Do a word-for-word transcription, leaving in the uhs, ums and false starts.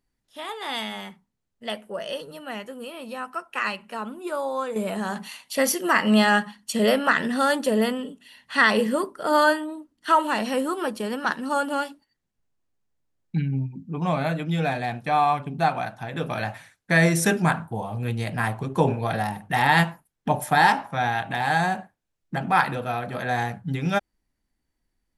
khá là lạc quẻ, nhưng mà tôi nghĩ là do có cài cắm vô để ờ, cho sức mạnh ờ, trở nên mạnh hơn, trở nên hài hước hơn, không phải hài hước mà trở nên mạnh hơn thôi. Ừ, đúng rồi đó, giống như là làm cho chúng ta gọi là thấy được gọi là cái sức mạnh của người nhện này cuối cùng gọi là đã bộc phát và đã đánh bại được ờ, gọi là những